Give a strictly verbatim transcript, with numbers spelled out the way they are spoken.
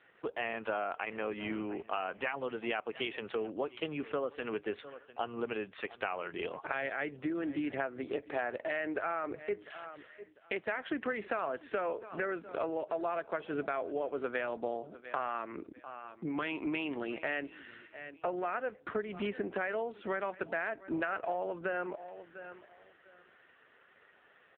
and uh, I know you uh, downloaded the application. So what can you fill us in with this unlimited six dollar deal? I, I do indeed have the iPad, and um, it's it's actually pretty solid. So there was a, a lot of questions about what was available, um, main, mainly, and a lot of pretty decent titles right off the bat. Not all of them.